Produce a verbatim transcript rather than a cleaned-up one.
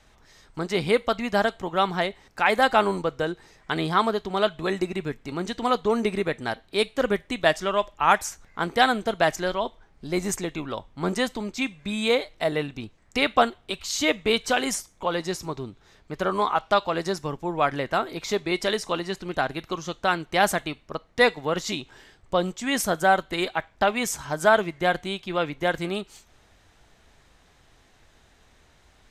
म्हणजे हे पदवीधारक प्रोग्राम आहे कायदा कानूनबद्दल आणि ह्यामध्ये तुम्हाला ड्युअल डिग्री भेटते, म्हणजे तुम्हाला दोन डिग्री भेटणार. एक तर भेटती बॅचलर ऑफ आर्ट्स आणि त्यानंतर बॅचलर ऑफ लेजिस्लेटिव्ह लॉ म्हणजेच तुमची B A L L B, ते पण एकशे बेचाळीस कॉलेजेसमधून. मित्रांनो आत्ता कॉलेजेस भरपूर वाढले आहेत. एकशे बेचाळीस कॉलेजेस तुम्ही टार्गेट करू शकता आणि त्यासाठी प्रत्येक वर्षी पंचवीस हजार ते अठ्ठावीस हजार विद्यार्थी किंवा विद्यार्थिनी